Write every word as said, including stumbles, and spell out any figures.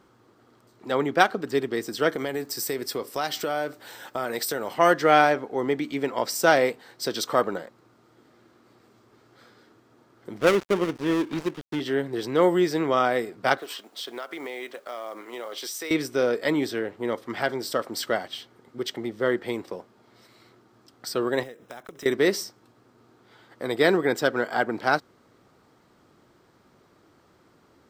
Now, when you back up a database, it's recommended to save it to a flash drive, uh, an external hard drive, or maybe even off-site, such as Carbonite. Very simple to do, easy procedure. There's no reason why backup should, should not be made. Um, you know, it just saves the end user, you know, from having to start from scratch, which can be very painful. So we're going to hit backup database, and again, we're going to type in our admin password.